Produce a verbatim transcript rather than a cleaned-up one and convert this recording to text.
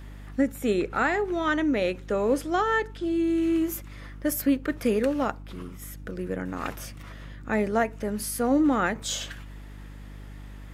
Let's see, I want to make those latkes, the sweet potato latkes, believe it or not. I like them so much.